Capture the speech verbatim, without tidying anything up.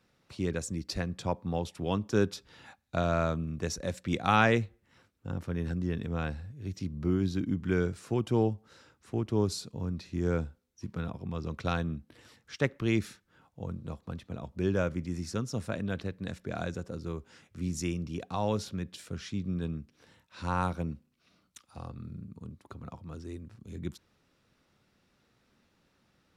hier, das sind die zehn Top Most Wanted ähm, des F B I. Ja, von denen haben die dann immer richtig böse, üble Foto, Fotos. Und hier sieht man auch immer so einen kleinen Steckbrief und noch manchmal auch Bilder, wie die sich sonst noch verändert hätten. F B I sagt also, wie sehen die aus mit verschiedenen Haaren. Ähm, und kann man auch immer sehen, hier gibt es